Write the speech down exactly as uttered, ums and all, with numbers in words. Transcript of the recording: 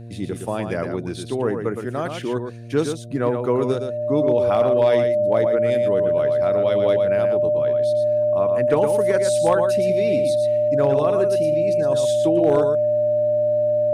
easy to find that with this story. But if you're not sure, just, you know, go to the Google, how do I wipe an Android device? How do I wipe an Apple device? Uh, and don't forget smart T Vs. You know, a lot of the T Vs now store